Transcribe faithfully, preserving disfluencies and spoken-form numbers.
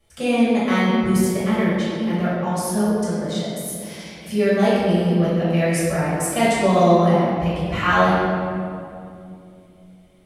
skin and boosted energy, and they're also delicious. If you're like me with a very sporadic schedule and picky palate,